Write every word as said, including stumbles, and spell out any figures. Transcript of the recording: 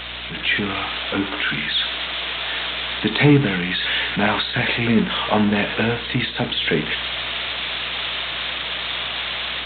mature oak trees. The tayberries now settle in on their earthy substrate